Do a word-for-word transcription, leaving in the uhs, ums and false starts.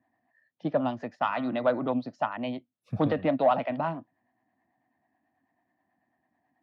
ที่กำลังศึกษาอยู่ในวัยอุดมศึกษาเนี่ยคุณจะเตรียมตัวอะไรกันบ้าง